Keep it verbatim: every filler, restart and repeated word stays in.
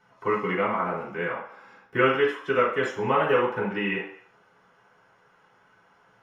볼거리가 많았는데요. 별들의 축제답게 수많은 야구 팬들이